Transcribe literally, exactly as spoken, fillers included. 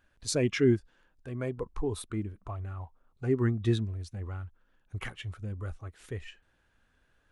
To say truth, they made but poor speed of it by now, labouring dismally as they ran, and catching for their breath like fish.